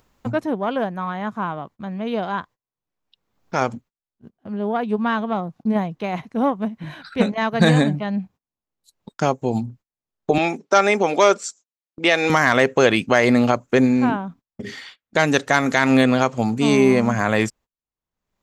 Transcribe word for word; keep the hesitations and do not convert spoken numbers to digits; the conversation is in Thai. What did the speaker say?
มันก็ถือว่าเหลือน้อยอะค่ะแบบมันไม่เยอะอะครับหรือว่าอายุมากก็แบบเหนื่อยแก่ก็แบบเปลี่ยนแนวกันเยอะเหมือนกันครับผมผมตอนนี้ผมก็เรียนมหาลัยเปิดอีกใบหนึ่งครับเป็นค่ะการจัดการการเงินครับผมอ๋อที่มหาลัย